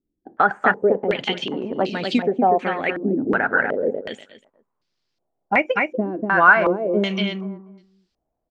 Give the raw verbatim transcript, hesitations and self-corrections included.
a separate entity, like my future self or like whatever it is. I think I think that's why in, in